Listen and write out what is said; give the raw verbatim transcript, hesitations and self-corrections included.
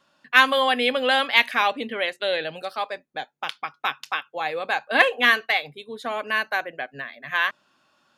อ่ะมึงวันนี้มึงเริ่ม account Pinterest เลยแล้วมึงก็เข้าไปแบบปักปักปักปักไว้ว่าแบบเอ้ยงานแต่งที่กูชอบหน้าตาเป็นแบบไหนนะคะ